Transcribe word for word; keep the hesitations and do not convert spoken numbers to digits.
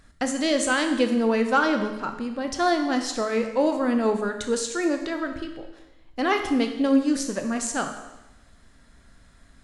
As it is, I'm giving away valuable copy by telling my story over and over to a string of different people, and I can make no use of it myself.